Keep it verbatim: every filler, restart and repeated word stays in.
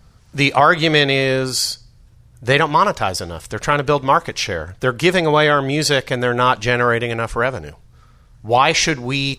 The argument is they don't monetize enough. They're trying to build market share. They're giving away our music and they're not generating enough revenue. Why should we